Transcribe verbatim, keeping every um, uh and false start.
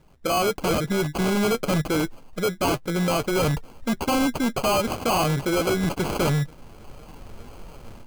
God applied to the gloom of the country at the back of the Notre Dame, and clung to the chorus songs that ever used to sing.